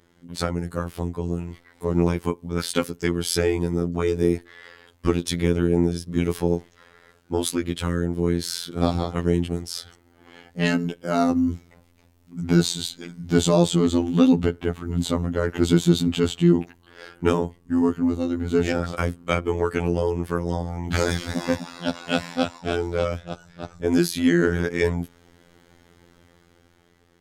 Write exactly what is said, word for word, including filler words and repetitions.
Simon and Garfunkel and Gordon Lightfoot, with the stuff that they were saying and the way they put it together in this beautiful, mostly guitar and voice uh, uh-huh. arrangements. And um, this is this also is a little bit different in some regard, because this isn't just you. No. You're working with other musicians. Yeah, I've, I've been working alone for a long time. and uh, and this year, in